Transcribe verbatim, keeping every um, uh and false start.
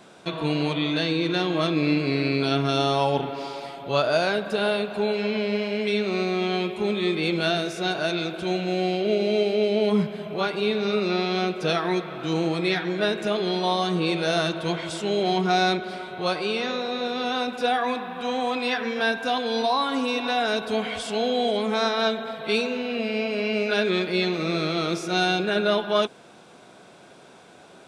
لكم الليل والنهار وآتاكم من كل ما سألتموه وإن تعدوا نعمة الله لا تحصوها وإن تعدوا نعمة الله لا تحصوها إن الإنسان لظلوم